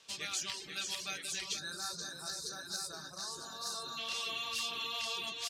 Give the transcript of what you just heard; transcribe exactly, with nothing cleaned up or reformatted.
یک جمله بود ذکر لب حضرت زهرا